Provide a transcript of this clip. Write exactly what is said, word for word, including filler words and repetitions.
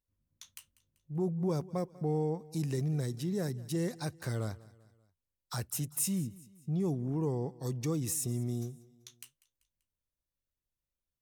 Gbogbo àpapọ̀ ilẹ̀ ní Nàìjíríà jẹ àkàrà àti tíì ní òwúrọ̀ ọjọ́ ìsinmi.